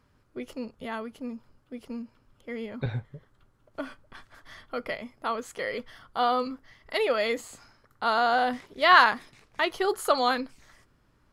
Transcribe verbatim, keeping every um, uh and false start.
We can, yeah, we can, we can hear you. Okay, that was scary. Um, anyways, uh, yeah, I killed someone.